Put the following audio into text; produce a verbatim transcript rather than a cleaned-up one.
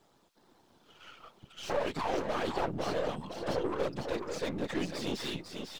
在購買任何討論的證券之前